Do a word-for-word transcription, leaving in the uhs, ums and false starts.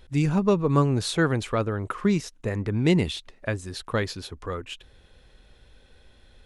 The hubbub among the servants rather increased than diminished as this crisis approached.